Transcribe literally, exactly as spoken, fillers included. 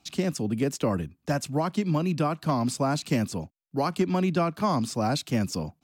cancel to get started. That's rocketmoney.com slash cancel. rocketmoney.com slash cancel.